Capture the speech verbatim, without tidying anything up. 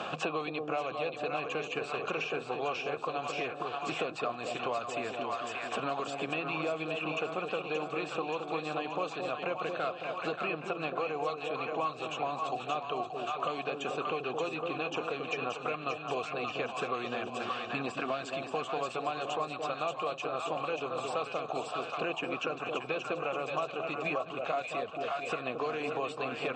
U Hercegovini prava djece najčešće se krše zbog loše ekonomske i socijalne situacije. Crnogorski mediji javili su u četvrtak da je u Briselu otklonjena i posljednja prepreka za prijem Crne Gore u akcioni plan za članstvo u NATO-u, kao i da će se to dogoditi ne čekajući na spremnost Bosne i Hercegovine. Ministri vanjskih poslova zemalja članica NATO-a će na svom redovnom sastanku trećeg i četvrtog decembra razmatrati dvije aplikacije Crne Gore i Bosne i Hercegovine.